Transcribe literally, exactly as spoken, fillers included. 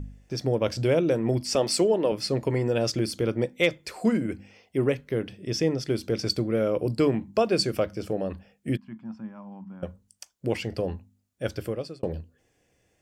till småbacksduellen mot Samsonov som kom in i det här slutspelet med ett sju i record i sin slutspelshistoria och dumpades ju faktiskt, får man uttryckligen säga, av Washington efter förra säsongen.